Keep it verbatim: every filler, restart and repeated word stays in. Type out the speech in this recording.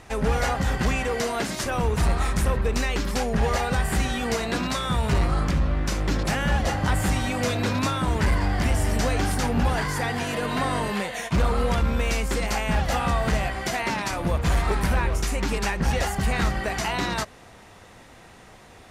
World, we the ones chosen. So good night, cool world. I see you in the morning. Huh? I see you in the morning. This is way too much. I need a moment. No one man should have all that power. The clock's ticking. I just count the hours.